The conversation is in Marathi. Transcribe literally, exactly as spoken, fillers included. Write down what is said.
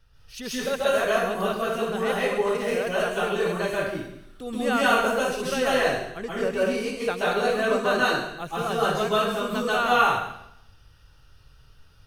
शिस्त सगळ्यात महत्त्वाचं गुण आहे कोणत्याही घरात चांगले होण्यासाठी. तुम्ही अर्धा तास उशिरा याल आणि तरीही एक चांगला घर बनाल असं अजिबात समजू नका.